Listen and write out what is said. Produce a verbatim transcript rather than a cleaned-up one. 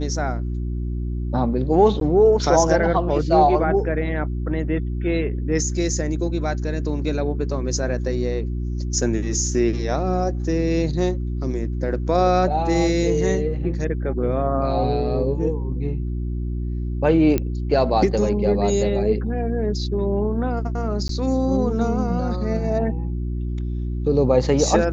हमेशा। हाँ बिल्कुल, वो वो सॉन्ग है खासकर ना, अगर हमेशा। फौजियों की और बात वो करें, अपने देश के देश के सैनिकों की बात करें, तो उनके लबों पे तो हमेशा रहता ही है, संदेश से आते हैं हमें तड़पाते पाते हैं कि हैं घर कब आओगे, आओगे। भाई क्या कि बात है भाई, क्या बात है भाई। तुम्हें घर सोना सोना सोना है। है। चलो भाई सही है। और चल